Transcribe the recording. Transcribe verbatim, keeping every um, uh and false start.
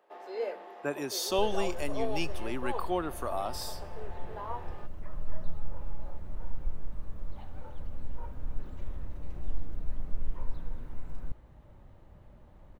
that is solely and uniquely recorded for us